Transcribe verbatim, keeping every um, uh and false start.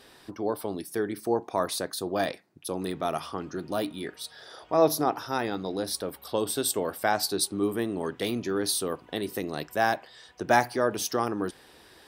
dwarf only thirty-four parsecs away. It's only about one hundred light years. While it's not high on the list of closest or fastest moving or dangerous or anything like that, the backyard astronomers